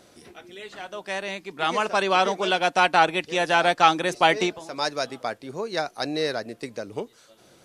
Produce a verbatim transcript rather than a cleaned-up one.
अखिलेश यादव कह रहे हैं कि ब्राह्मण परिवारों को लगातार टारगेट किया जा रहा है। कांग्रेस पार्टी, समाजवादी पार्टी हो या अन्य राजनीतिक दल हो,